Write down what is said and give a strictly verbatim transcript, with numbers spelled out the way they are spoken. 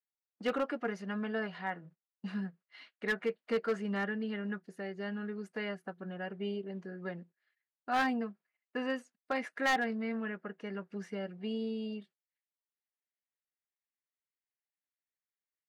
Yo creo que por eso no me lo dejaron. Creo que, que cocinaron y dijeron, no, pues a ella no le gusta y hasta poner a hervir, entonces bueno, ay no. Entonces, pues claro, ahí me demoré porque lo puse a hervir.